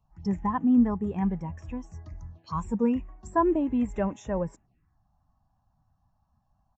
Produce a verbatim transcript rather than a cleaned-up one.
Does that mean they'll be ambidextrous? Possibly. Some babies don't show a